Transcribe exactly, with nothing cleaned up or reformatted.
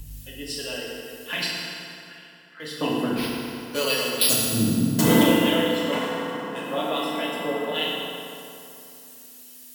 I just did a high press conference earlier on the show.